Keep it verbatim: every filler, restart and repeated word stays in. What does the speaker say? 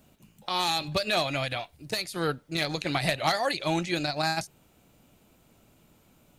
Um, but no, no, I don't. Thanks for you know looking in my head. I already owned you in that last.